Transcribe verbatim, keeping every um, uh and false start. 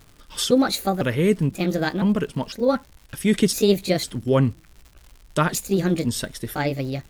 so much further ahead in terms of that number, it's much lower. If you could save just one, that's three hundred sixty-five a year.